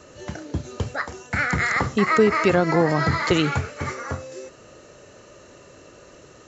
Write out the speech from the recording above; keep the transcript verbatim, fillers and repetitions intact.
ип пирогова три